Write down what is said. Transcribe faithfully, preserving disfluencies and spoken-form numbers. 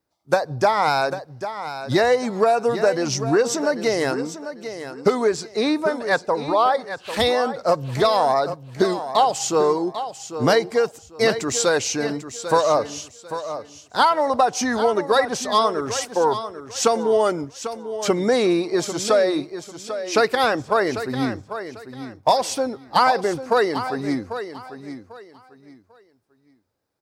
that died, that died, yea, rather, yea, that is rather risen, that again, is risen again, who is even who is at the even right at the hand right of God, of God who also, who also maketh intercession, intercession for us. For us. I don't know about you, one of the greatest honors for someone, someone to me is to, to say, is to say, Shake, I am praying for you. Austin, I have been praying for you.